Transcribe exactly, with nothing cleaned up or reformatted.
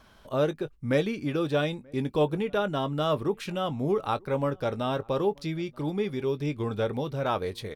અર્ક મેલિઈડોજાઇન ઇનકોગ્નિટા નામના વૃક્ષના મૂળ આક્રમણ કરનાર પરોપજીવી કૃમિ વિરોધી ગુણધર્મો ધરાવે છે.